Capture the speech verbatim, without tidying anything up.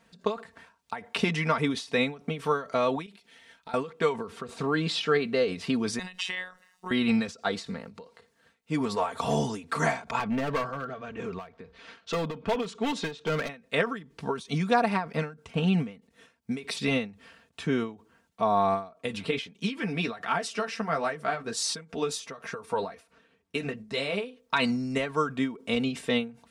book. I kid you not, he was staying with me for a week. I looked over for three straight days. He was in a chair reading this Iceman book. He was like, holy crap, I've never heard of a dude like this. So the public school system and every person, you got to have entertainment mixed in to uh, education. Even me, like I structure my life. I have the simplest structure for life. In the day, I never do anything